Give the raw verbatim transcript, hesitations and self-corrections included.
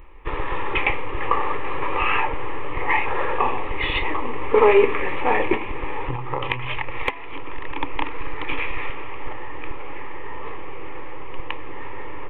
Right beside me. No problem.